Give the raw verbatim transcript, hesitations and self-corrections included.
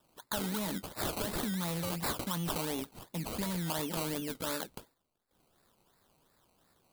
I went, stretching my legs clumsily and feeling my ear in the dark.